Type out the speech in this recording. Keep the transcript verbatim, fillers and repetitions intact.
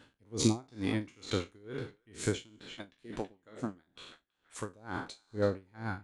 It was not in the interest of good, efficient, and capable government. For that, we already have